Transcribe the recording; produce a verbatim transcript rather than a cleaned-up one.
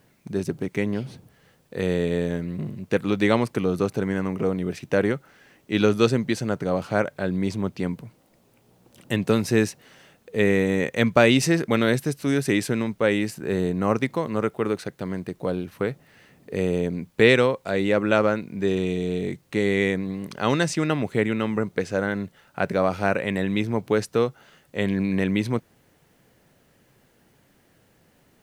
desde pequeños. Eh, ter, digamos que los dos terminan un grado universitario y los dos empiezan a trabajar al mismo tiempo. Entonces, eh, en países, bueno, este estudio se hizo en un país eh, nórdico, no recuerdo exactamente cuál fue, eh, pero ahí hablaban de que aún así una mujer y un hombre empezaran a trabajar en el mismo puesto, en el mismo